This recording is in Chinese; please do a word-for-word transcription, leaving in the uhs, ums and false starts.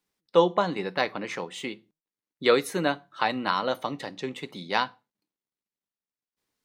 都办理了贷款的手续，有一次呢还拿了房产证去抵押。